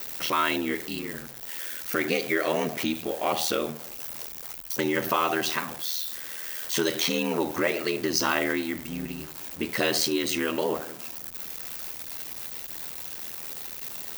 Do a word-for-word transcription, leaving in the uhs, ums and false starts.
Incline your ear. Forget your own people also in your father's house. So the king will greatly desire your beauty, because he is your Lord.